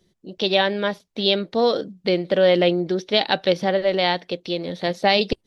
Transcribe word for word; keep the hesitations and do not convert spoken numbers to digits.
que llevan más tiempo dentro de la industria a pesar de la edad que tiene. O sea, Sai